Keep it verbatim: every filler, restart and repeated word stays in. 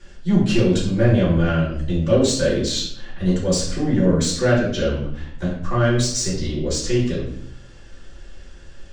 You killed many a man in those days, and it was through your stratagem that Priam's city was taken.